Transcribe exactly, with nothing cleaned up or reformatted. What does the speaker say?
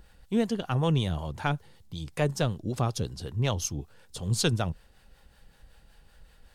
因为这个 ammonia 哦，它你肝脏无法转成尿素从肾脏